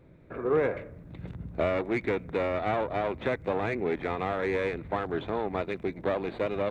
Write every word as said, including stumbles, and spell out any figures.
There is. Uh, we could, uh, I'll, I'll check the language on R E A and Farmer's Home. I think we can probably set it up